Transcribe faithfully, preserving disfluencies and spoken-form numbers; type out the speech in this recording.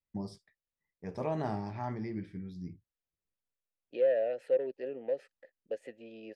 ماسك. يا ترى انا هعمل ايه بالفلوس دي؟ يا ثروة ايلون ماسك، بس دي